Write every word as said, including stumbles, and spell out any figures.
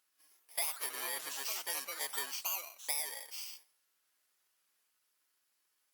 property as a state of his palace.